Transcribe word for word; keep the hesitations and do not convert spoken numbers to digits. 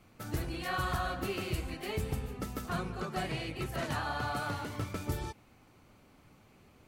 दुनिया भी एक दिन हमको करेगी सलाम।